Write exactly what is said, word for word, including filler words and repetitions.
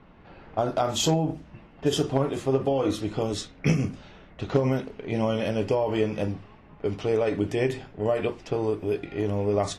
I, I'm so disappointed for the boys because to come in, you know, in, in a derby and, and and play like we did right up till the, the you know the last